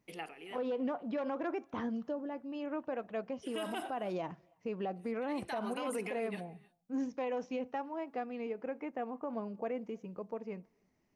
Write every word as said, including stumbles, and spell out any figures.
Es la realidad. Oye, no, yo no creo que tanto Black Mirror, pero creo que sí vamos para allá. Sí, Black Mirror Ahí está estamos, muy estamos en extremo, pero sí estamos en camino. Yo creo que estamos como en un cuarenta y cinco por ciento.